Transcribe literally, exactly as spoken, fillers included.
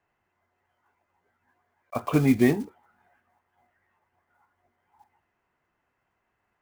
Allwn ni fynd?